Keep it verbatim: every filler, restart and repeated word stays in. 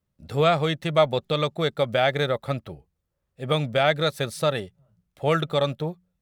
ଧୁଆ ହୋଇଥିବା ବୋତଲକୁ ଏକ ବ୍ୟାଗରେ ରଖନ୍ତୁ ଏବଂ ବ୍ୟାଗ୍‌ର ଶୀର୍ଷରେ ଫୋଲ୍ଡ କରନ୍ତୁ